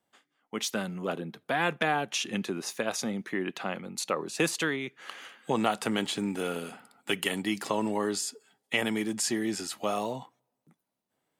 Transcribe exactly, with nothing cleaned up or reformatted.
which then led into Bad Batch, into this fascinating period of time in Star Wars history. Well, not to mention the the Genndy Clone Wars animated series as well.